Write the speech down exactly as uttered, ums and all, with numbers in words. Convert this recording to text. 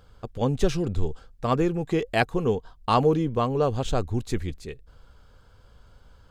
পঞ্চাশোর্ধ্ব তাঁদের মুখে এখনও আমরী বাংলা ভাষা ঘুরছে ফিরছে